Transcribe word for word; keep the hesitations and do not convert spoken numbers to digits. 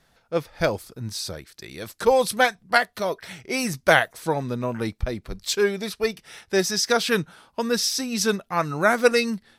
of health and safety. Of course, Matt Babcock is back from the non-league paper too. This week, there's discussion on the season unravelling,